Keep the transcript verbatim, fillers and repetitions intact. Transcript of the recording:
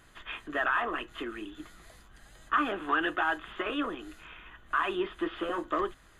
that I like to read. I have one about sailing. I used to sail boats